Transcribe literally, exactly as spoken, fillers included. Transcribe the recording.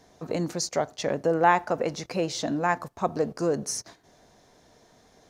of infrastructure, the lack of education, lack of public goods,